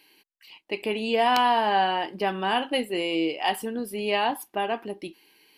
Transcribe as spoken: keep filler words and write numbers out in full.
Te quería llamar desde hace unos días para platicar.